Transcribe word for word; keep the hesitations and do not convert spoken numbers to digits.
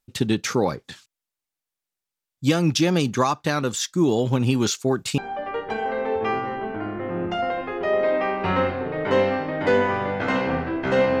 to Detroit. Young Jimmy dropped out of school when he was fourteen.